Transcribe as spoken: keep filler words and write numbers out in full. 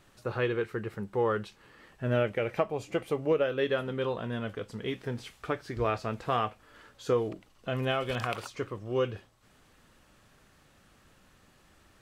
the height of it for different boards. And then I've got a couple of strips of wood I lay down the middle, and then I've got some eighth inch plexiglass on top. So I'm now going to have a strip of wood